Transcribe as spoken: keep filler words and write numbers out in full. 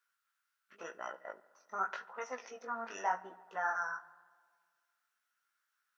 La, la, no recuerdo el título, la, la